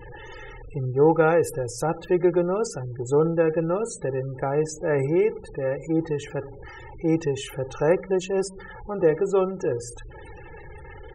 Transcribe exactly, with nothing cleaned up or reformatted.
Im Yoga ist der sattvige Genuss ein gesunder Genuss, der den Geist erhebt, der ethisch, ethisch verträglich ist und der gesund ist.